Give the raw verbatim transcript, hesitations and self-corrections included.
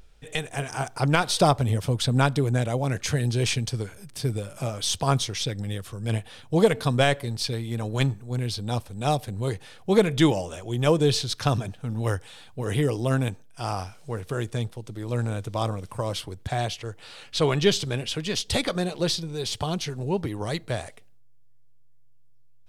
And, and I, I'm not stopping here, folks. I'm not doing that. I want to transition to the to the uh, sponsor segment here for a minute. We're going to come back and say, you know, when when is enough enough, and we're we're going to do all that. We know this is coming, and we're we're here learning. Uh, we're very thankful to be learning at the bottom of the cross with Pastor. So in just a minute, so just take a minute, listen to this sponsor, and we'll be right back.